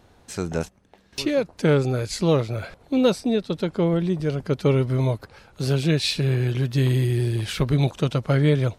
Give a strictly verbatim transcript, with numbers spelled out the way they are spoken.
создаст? Черт знает, сложно. У нас нету такого лидера, который бы мог зажечь людей, чтобы ему кто-то поверил.